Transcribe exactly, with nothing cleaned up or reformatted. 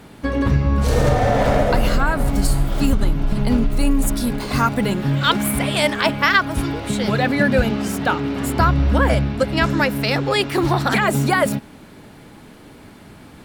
I have this feeling, and things keep happening. I'm saying I have a solution. Whatever you're doing, stop. Stop what? Looking out for my family? Come on. Yes, yes.